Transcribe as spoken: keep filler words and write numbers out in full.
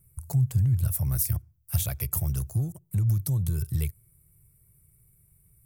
Contenu de la formation. À chaque écran de cours, le bouton de « Les